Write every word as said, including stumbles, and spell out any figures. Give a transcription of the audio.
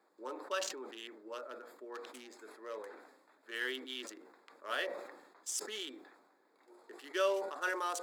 One question would be, what are the four keys to throwing? Very easy, all right? Speed. If you go one hundred miles